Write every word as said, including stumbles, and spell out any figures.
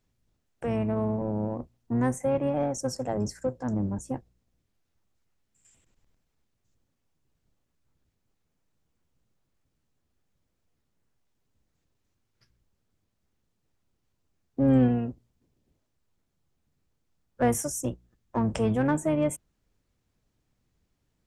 pero una serie, eso se la disfrutan demasiado. Mm, eso sí, aunque yo una serie